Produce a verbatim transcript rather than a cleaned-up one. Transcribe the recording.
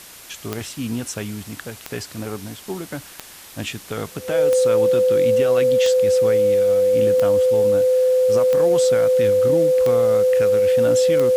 что у России нет союзника, Китайская Народная Республика, значит, пытаются вот эту идеологические свои или там условно запросы от их групп, которые финансируют